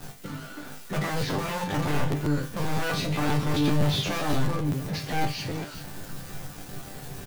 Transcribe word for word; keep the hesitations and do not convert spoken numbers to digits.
It is located at the University of Western Australia, State Street.